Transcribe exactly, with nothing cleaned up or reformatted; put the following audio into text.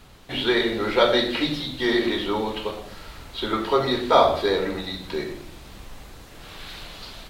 Ne jamais critiquer les autres, c'est le premier pas vers l'humilité.